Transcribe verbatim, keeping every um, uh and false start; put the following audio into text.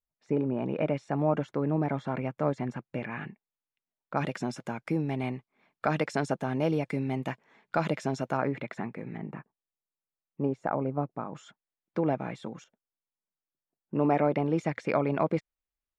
Silmieni edessä muodostui numerosarja toisensa perään. kahdeksansataakymmenen, kahdeksansataaneljäkymmentä, kahdeksansataayhdeksänkymmentä. Niissä oli vapaus, tulevaisuus. Numeroiden lisäksi olin opiskellut